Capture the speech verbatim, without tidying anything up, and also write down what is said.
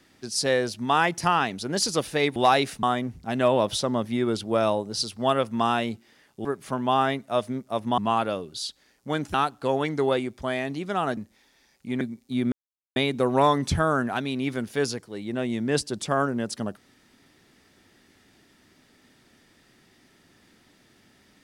It says, my times, and this is a favorite life mine, I know of some of you as well. This is one of my, for mine, of, of my mottos. When not going the way you planned, even on a, you know, you made the wrong turn, I mean, even physically, you know, you missed a turn and it's going to